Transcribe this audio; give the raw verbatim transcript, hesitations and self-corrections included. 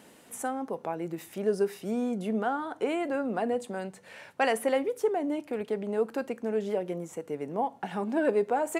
pour parler de philosophie, d'humain et de management. Voilà, c'est la huitième année que le cabinet Octo Technologies organise cet événement, alors ne rêvez pas, c'est